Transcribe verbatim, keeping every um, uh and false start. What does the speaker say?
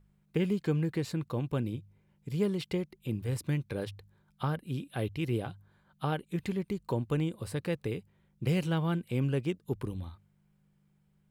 Telecommunication company, real estate investment trust R E I T ᱨᱮᱭᱟᱜ ᱟᱨ utility company ᱟᱥᱚᱠᱟᱭᱛᱮ ᱰᱷᱮᱨ ᱞᱟᱵᱷᱟᱱ ᱮᱢ ᱞᱟᱹᱜᱤᱫ ᱩᱯᱨᱩᱢᱟ ᱾